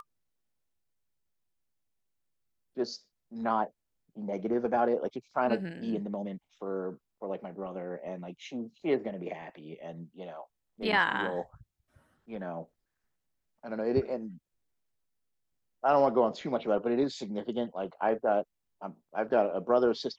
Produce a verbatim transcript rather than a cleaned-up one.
just not negative about it. Like, just trying to mm-hmm. be in the moment for, for like my brother, and like, she, she is going to be happy, and, you know, yeah, feel, you know, I don't know. It, and I don't want to go on too much about it, but it is significant. Like, I've got, um, I've got a brother, a sister,